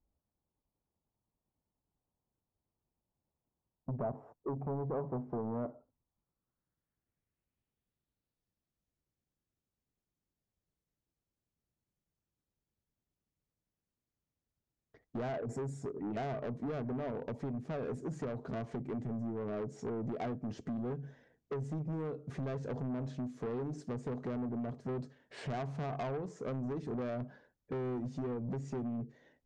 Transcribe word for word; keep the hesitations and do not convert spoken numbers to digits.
Das ist nämlich auch das Ding, ja. Ja, es ist, ja, auf, ja, genau, auf jeden Fall. Es ist ja auch grafikintensiver als äh, die alten Spiele. Es sieht nur vielleicht auch in manchen Frames, was ja auch gerne gemacht wird, schärfer aus an sich oder äh, hier ein bisschen